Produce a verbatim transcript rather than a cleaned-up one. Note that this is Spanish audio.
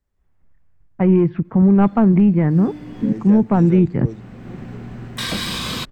Ahí es como una pandilla, ¿no? Es como pandillas.